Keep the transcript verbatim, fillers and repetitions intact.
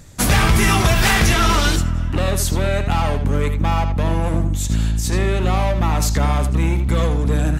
Blood, sweat, I'll break my bones till all my scars bleed golden.